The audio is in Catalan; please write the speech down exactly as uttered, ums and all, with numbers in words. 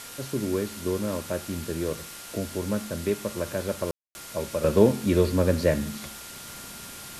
A sud-oest dóna al pati interior, conformat també per la casa palau, el parador i dos magatzems.